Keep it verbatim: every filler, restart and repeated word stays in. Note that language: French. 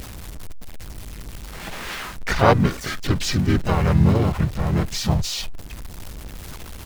Crabbe est obsédé par la mort et par l'absence.